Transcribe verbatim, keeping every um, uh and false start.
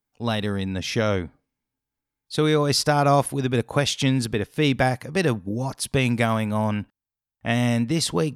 later in the show. So we always start off with a bit of questions, a bit of feedback, a bit of what's been going on. And this week,